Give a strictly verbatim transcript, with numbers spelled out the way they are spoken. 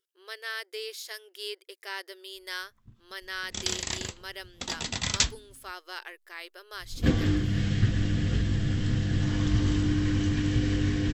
ꯃꯟꯅꯥ ꯗꯦ ꯁꯪꯒꯤꯠ ꯑꯦꯀꯥꯗꯦꯃꯤꯅ ꯃꯟꯅꯥ ꯗꯦꯒꯤ ꯃꯔꯝꯗ ꯃꯄꯨꯡ ꯐꯥꯕ ꯑꯥꯔꯀꯥꯏꯚ ꯑꯃ ꯁꯦꯝꯒꯠꯂꯤ꯫